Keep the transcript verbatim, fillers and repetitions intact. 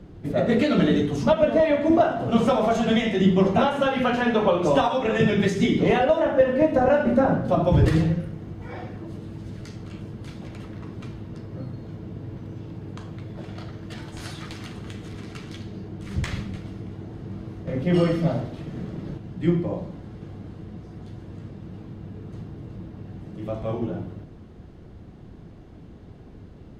Perché non me l'hai detto subito? Ma perché eri occupato? Non stavo facendo niente di importante. Ma stavi facendo qualcosa? Stavo prendendo il vestito. E allora perché ti arrabbi tanto? Fa un po' vedere. E che vuoi farci? Di un po'. Ti fa paura?